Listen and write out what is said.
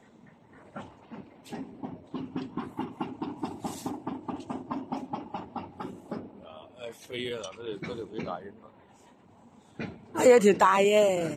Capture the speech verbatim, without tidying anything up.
飛啊！嗱，嗰條嗰條幾大嘅。啊，有條大嘅。